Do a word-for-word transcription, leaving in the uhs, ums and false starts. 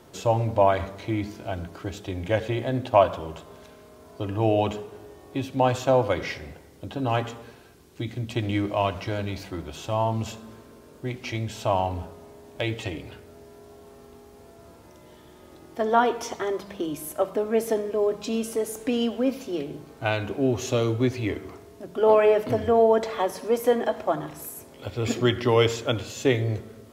A song by Keith and Christine Getty entitled "The Lord is My Salvation." And tonight we continue our journey through the Psalms, reaching Psalm eighteen. The light and peace of the risen Lord Jesus be with you. And also with you. The glory of the Lord has risen upon us. Let us rejoice and sing